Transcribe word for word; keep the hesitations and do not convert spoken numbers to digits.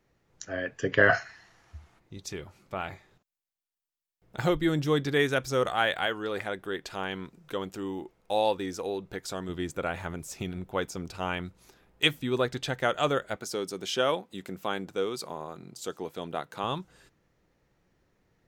All right. Take care. You too. Bye. I hope you enjoyed today's episode. I, I really had a great time going through all these old Pixar movies that I haven't seen in quite some time. If you would like to check out other episodes of the show, you can find those on circle of film dot com.